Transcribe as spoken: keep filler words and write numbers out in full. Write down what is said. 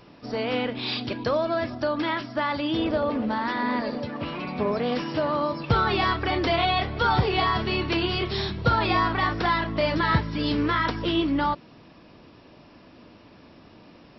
Ser que todo esto me ha salido mal. Por eso voy a aprender, voy a vivir, voy a abrazarte más y más y no